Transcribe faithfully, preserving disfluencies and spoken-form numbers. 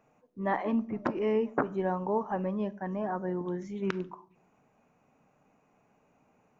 na N P P A kugira ngo hamenyekane abayobozi b ibigo